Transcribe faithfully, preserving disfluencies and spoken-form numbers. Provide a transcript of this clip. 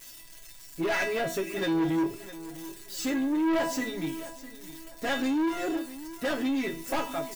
يعني يصل إلى المليون. سلمية سلمية، تغيير تغيير فقط.